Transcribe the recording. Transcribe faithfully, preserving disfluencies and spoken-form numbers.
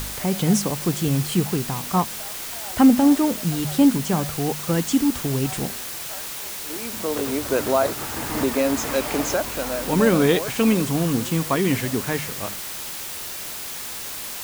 开诊所附近聚会祷告，他们当中以天主教徒和基督徒为主。我们认为生命从母亲怀孕时就开始了。